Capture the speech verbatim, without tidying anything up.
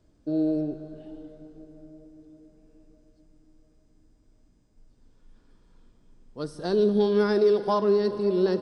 واسألهم عن القرية التي